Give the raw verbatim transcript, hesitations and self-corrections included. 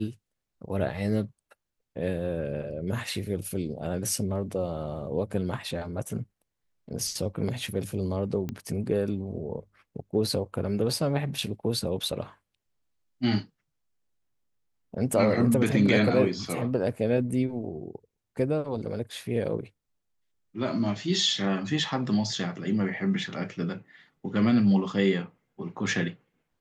ورق عنب، آه، محشي فلفل. انا لسه النهارده واكل محشي عامه. لسه واكل محشي فلفل النهارده وبتنجان و- وكوسه والكلام ده، بس انا ما بحبش الكوسه أوي بصراحه. امم انت انا بحب انت بتحب البتنجان قوي الاكلات بتحب الصراحه. الاكلات دي وكده ولا مالكش فيها قوي؟ لا، ما فيش ما فيش حد مصري هتلاقيه ما بيحبش الاكل ده، وكمان الملوخيه والكشري.